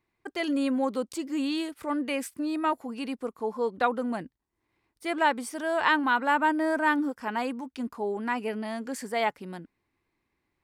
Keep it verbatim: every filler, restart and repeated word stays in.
ह'टेलनि मददथि गैयै फ्रन्ट डेस्कनि मावख'गिरिफोरखौ होगदावदोंमोन, जेब्ला बिसोरो आं माब्लाबानो रां होखानाय बुकिंखौ नागिरनो गोसो जायाखैमोन!